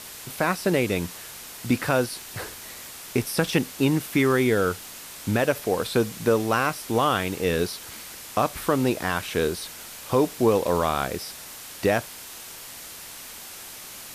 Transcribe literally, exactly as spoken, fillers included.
fascinating because it's such an inferior metaphor. So the last line is, up from the ashes, hope will arise, death